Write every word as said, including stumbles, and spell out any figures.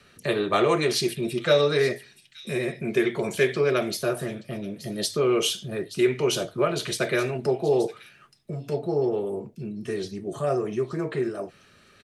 el valor y el significado de, eh, del concepto de la amistad en, en, en estos eh, tiempos actuales, que está quedando un poco, un poco desdibujado. Yo creo que la